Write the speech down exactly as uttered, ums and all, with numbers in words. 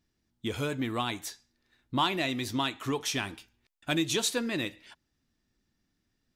You heard me right. My name is Mike Cruikshank, and in just a minute